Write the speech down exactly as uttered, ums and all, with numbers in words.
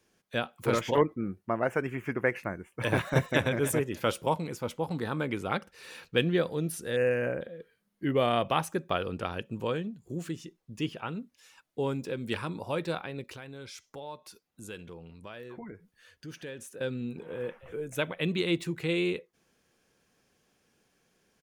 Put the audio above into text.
Ja, Oder Stunden. Man weiß ja nicht, wie viel du wegschneidest. Ja, das ist richtig. Versprochen ist versprochen. Wir haben ja gesagt, wenn wir uns äh, über Basketball unterhalten wollen, rufe ich dich an. Und ähm, wir haben heute eine kleine Sportsendung, weil cool. du stellst, ähm, äh, sag mal, N B A zwei K